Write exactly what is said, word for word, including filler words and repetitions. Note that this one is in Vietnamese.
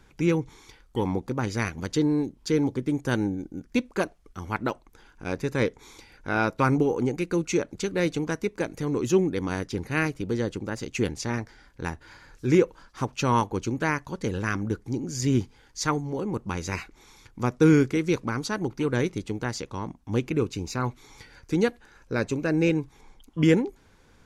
tiêu của một cái bài giảng và trên trên một cái tinh thần tiếp cận uh, hoạt động. Uh, thưa thầy, À, toàn bộ những cái câu chuyện trước đây chúng ta tiếp cận theo nội dung để mà triển khai, thì bây giờ chúng ta sẽ chuyển sang là liệu học trò của chúng ta có thể làm được những gì sau mỗi một bài giảng. Và từ cái việc bám sát mục tiêu đấy thì chúng ta sẽ có mấy cái điều chỉnh sau. Thứ nhất là chúng ta nên biến